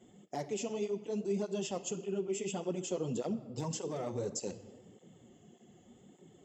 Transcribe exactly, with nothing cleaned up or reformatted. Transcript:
একই সময় ইউক্রেন দুই হাজার সাতষট্টিরও বেশি সামরিক সরঞ্জাম ধ্বংস করা হয়েছে।